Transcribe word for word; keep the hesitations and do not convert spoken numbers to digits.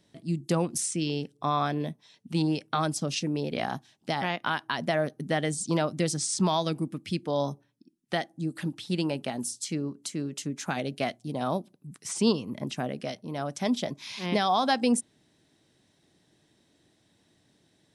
you don't see on the on social media that right. I, I, that are that is you know there's a smaller group of people that you're competing against to to to try to get you know seen and try to get you know attention. Right. Now all that being said,